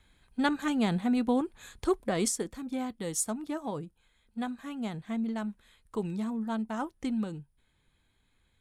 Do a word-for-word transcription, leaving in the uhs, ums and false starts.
Năm hai nghìn không trăm hai mươi tư, thúc đẩy sự tham gia đời sống giáo hội. Năm hai nghìn không trăm hai mươi lăm, cùng nhau loan báo tin mừng.